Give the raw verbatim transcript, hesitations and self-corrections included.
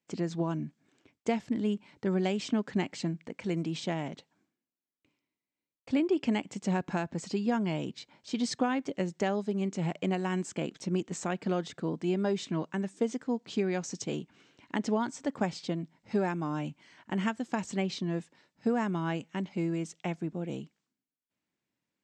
connected as one. Definitely the relational connection that Kalindi shared. Kalindi connected to her purpose at a young age. She described it as delving into her inner landscape to meet the psychological, the emotional and the physical curiosity, and to answer the question, who am I? And have the fascination of who am I and who is everybody?